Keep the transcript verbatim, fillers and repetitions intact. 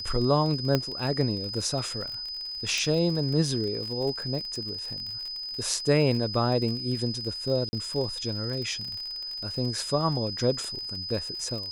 the prolonged mental agony of the sufferer, the shame and misery of all connected with him, the stain abiding even to the third and fourth generation, are things far more dreadful than death itself.